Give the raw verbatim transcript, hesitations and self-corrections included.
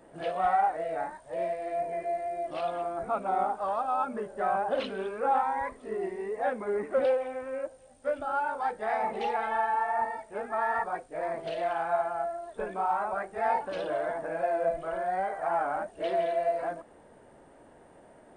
하나 미까 락지 에물 스마바게야 스마바게야 스마바게야